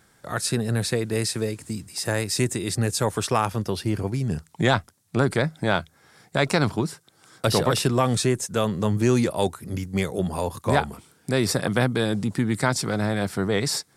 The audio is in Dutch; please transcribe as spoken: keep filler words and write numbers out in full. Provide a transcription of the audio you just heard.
arts in N R C deze week die, die zei... zitten is net zo verslavend als heroïne. Ja, leuk hè? Ja, ja ik ken hem goed. Als je, als je lang zit, dan, dan wil je ook niet meer omhoog komen. Ja. Nee, we hebben die publicatie waar hij naar verwees...